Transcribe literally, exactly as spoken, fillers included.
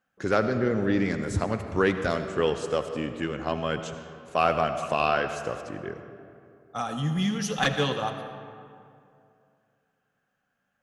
Because I've been doing reading on this. How much breakdown drill stuff do you do, and how much five on five stuff do you do? Uh, you usually, I build up.